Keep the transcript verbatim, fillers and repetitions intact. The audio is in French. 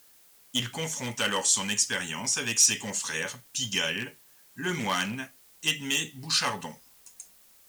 Il confronte alors son expérience avec ses confrères Pigalle, Lemoine, Edmé Bouchardon.